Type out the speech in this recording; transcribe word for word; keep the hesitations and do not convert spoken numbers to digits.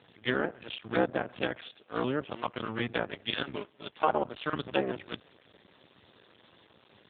Garrett just read that text earlier, so I'm not going to read that again. But the title of the sermon today is